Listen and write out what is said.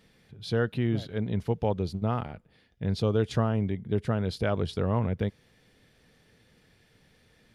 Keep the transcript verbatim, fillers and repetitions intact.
Syracuse right. in, in football does not. And so they're trying to they're trying to establish their own, I think.